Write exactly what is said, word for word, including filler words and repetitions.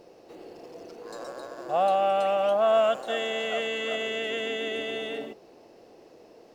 Ate